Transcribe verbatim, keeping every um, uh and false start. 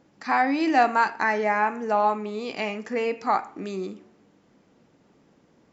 Kari Lemak Ayam Lor Mee and Clay Pot Mee